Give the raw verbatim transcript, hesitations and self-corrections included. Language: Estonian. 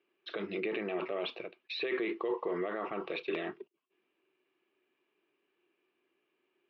ning erinevad lavastajad. See kõik kokku on väga fantastiline.